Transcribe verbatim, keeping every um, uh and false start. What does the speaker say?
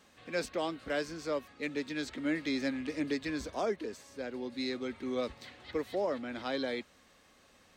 in a strong presence of indigenous communities and indigenous artists that will be able to uh, perform and highlight